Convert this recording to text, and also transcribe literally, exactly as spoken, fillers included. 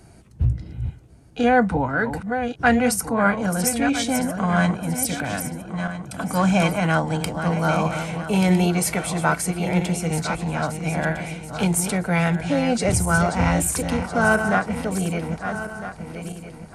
Airborg right. underscore illustration on Instagram. I'll go ahead and I'll link it below in the description box if you're interested in checking out their Instagram page, as well as Sticky Club, not affiliated with us.